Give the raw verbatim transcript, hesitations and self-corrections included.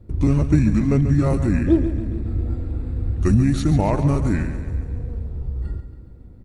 तो यहाँ पे इविल भी आ गई, कहीं इसे मार ना दे।